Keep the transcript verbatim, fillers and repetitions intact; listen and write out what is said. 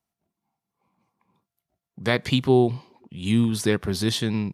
that people use their position